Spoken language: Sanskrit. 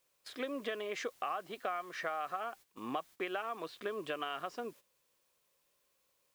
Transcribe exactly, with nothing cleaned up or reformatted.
मुस्लिं जनेषु अधिकांशाः मप्पिला मुस्लिं जनाः सन्ति।